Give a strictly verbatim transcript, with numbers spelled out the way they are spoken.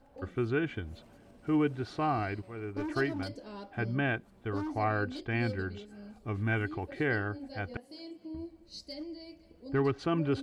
for physicians who would decide whether the treatment had met the required standards of medical care at the There was some